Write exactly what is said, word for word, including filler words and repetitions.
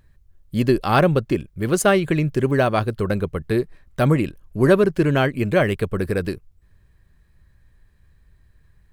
இது ஆரம்பத்தில் விவசாயிகளின் திருவிழாவாக தொடங்கப்பட்டு, தமிழில் உழவர் திருநாள் என்று அழைக்கப்படுகிறது.